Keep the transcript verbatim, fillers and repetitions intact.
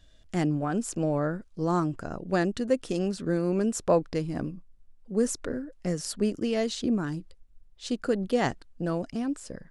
And once more Lanka went to the king's room and spoke to him. Whisper as sweetly as she might, she could get no answer.